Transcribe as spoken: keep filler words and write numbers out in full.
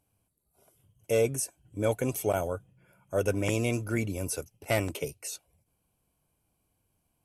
Eggs, milk and flour are the main ingredients of pancakes.